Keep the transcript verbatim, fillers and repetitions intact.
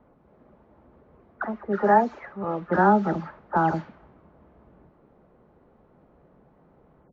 Как играть в Бравл Старс?